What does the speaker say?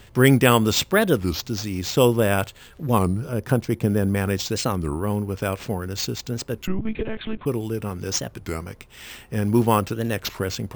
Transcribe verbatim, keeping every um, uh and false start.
bring down the spread of this disease so that, one, a country can then manage this on their own without foreign assistance, but two, we could actually put a lid on this epidemic and move on to the next pressing problem.